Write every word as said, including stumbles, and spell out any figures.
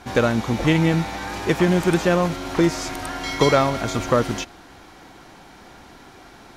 that I'm competing in. If you're new to the channel, please go down and subscribe to the channel.